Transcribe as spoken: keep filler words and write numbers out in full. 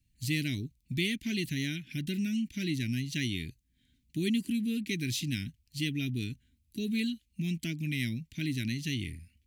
जेराव बे फालिथाया हादोरनां फालिजानाय जायो। बयनिख्रुइबो गेदेरसिना जेब्लाबो क'विल मन्टागनेआव फालिजानाय जायो।